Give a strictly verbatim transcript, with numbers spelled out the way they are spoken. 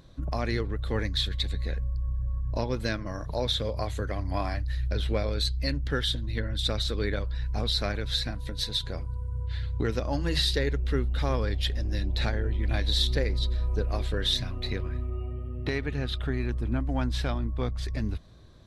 audio recording certificate. All of them are also offered online, as well as in person here in Sausalito outside of San Francisco. We're the only state-approved college in the entire United States that offers sound healing. David has created the number one selling books in the